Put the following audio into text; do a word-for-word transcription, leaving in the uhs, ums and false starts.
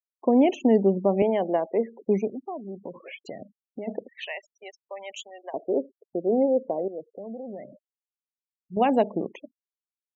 konieczny do zbawienia dla tych, którzy upadli po chrzcie, jak chrzest jest konieczny dla tych, którzy nie zostali jeszcze obrodzeni. Władza kluczy.